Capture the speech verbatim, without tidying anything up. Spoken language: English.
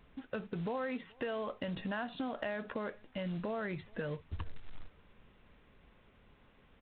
of the Boryspil International Airport in Boryspil.